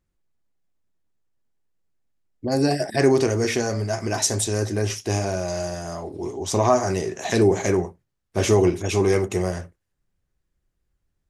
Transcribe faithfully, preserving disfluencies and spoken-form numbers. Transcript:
ما ده هاري بوتر يا باشا، من أح- من احسن المسلسلات اللي انا شفتها، و- وصراحه يعني حلوه حلوه، فيها شغل فيها شغل جامد كمان.